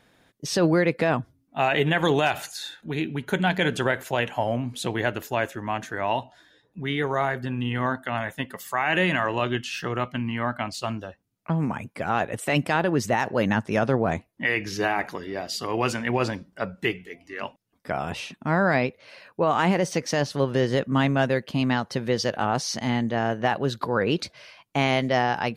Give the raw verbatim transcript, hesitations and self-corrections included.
So where'd it go? Uh, it never left. We we could not get a direct flight home, so we had to fly through Montreal. We arrived in New York on, I think, a Friday, and our luggage showed up in New York on Sunday. Oh my God! Thank God it was that way, not the other way. Exactly. Yeah. So it wasn't. It wasn't a big, big deal. Gosh. All right. Well, I had a successful visit. My mother came out to visit us, and uh, that was great. And uh, I